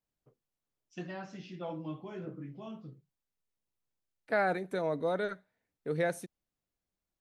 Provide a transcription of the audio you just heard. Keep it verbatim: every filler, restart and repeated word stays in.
Você tem assistido alguma coisa por enquanto? Cara, então, agora eu reassisti.